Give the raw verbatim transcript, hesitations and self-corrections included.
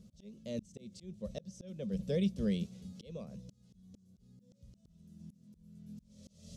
And stay tuned for episode number thirty-three. Game on.